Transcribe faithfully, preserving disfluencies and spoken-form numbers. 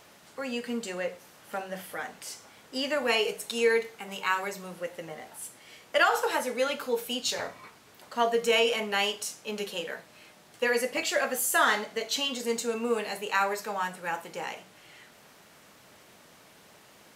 or you can do it from the front. Either way, it's geared and the hours move with the minutes. It also has a really cool feature called the day and night indicator. There is a picture of a sun that changes into a moon as the hours go on throughout the day.